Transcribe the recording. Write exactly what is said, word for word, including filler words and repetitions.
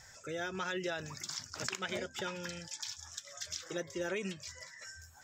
Kaya mahal yan kasi mahirap siyang tilad-tilarin.